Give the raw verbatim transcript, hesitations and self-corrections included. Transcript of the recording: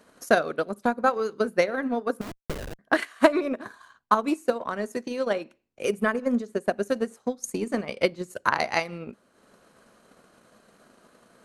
So, d let's talk about what was there and what was not there. I mean, I'll be so honest with you, like, it's not even just this episode, this whole season, I I just I I'm